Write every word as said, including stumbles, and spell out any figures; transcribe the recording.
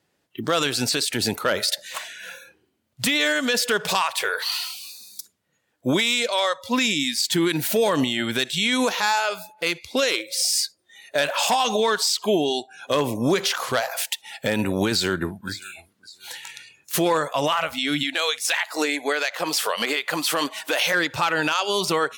Dear brothers and sisters in Christ, dear Mister Potter, we are pleased to inform you that you have a place at Hogwarts School of Witchcraft and Wizardry. For a lot of you, you know exactly where that comes from. It comes from the Harry Potter novels, or